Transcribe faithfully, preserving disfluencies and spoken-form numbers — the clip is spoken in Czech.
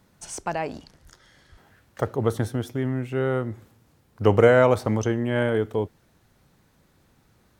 spadají? Tak obecně si myslím, že dobré, ale samozřejmě je to